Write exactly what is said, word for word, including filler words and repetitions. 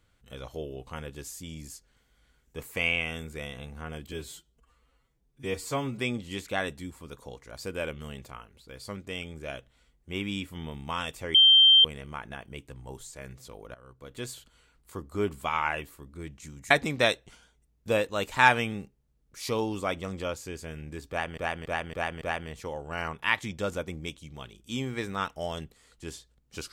as a whole, kind of just sees the fans and, and kind of just, there's some things you just got to do for the culture. I've said that a million times. There's some things that maybe from a monetary point, it might not make the most sense or whatever, but just for good vibes, for good juju. I think that, that like having shows like Young Justice and this Batman, Batman, Batman, Batman, Batman show around actually does, I think, make you money. Even if it's not on just